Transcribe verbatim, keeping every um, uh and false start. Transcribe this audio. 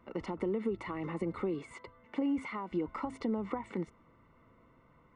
that our delivery time has increased. Please have your customer reference